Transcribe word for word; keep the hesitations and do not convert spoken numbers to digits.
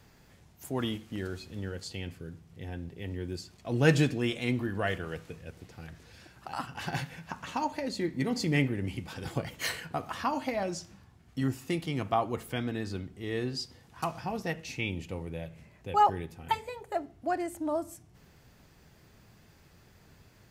forty years, and you're at Stanford, and, and you're this allegedly angry writer at the, at the time. Uh, how has your, you don't seem angry to me, by the way, uh, how has your thinking about what feminism is, how, how has that changed over that, that well, period of time? I think that what is most